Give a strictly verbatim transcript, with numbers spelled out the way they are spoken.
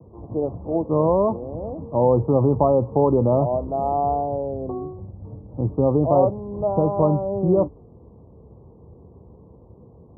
Get photo. Oh, ich bin auf jeden Fall jetzt vor dir, ne? Oh nein. Ich bin auf jeden Fall oh Checkpoint vier.